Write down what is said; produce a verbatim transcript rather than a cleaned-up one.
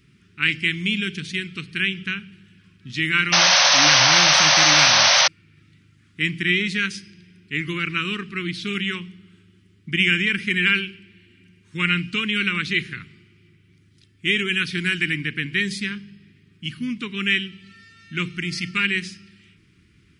al que en mil ochocientos treinta llegaron las nuevas autoridades, entre ellas el gobernador provisorio brigadier general Juan Antonio Lavalleja, héroe nacional de la independencia, y junto con él los principales